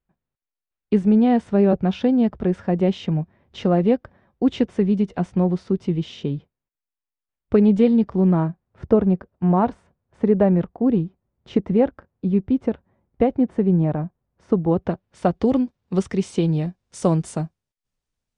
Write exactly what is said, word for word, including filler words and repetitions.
Изменяя свое отношение к происходящему, человек учится видеть основу сути вещей. Понедельник – Луна, вторник – Марс, среда – Меркурий, четверг – Юпитер, пятница – Венера, суббота – Сатурн, воскресенье – Солнце.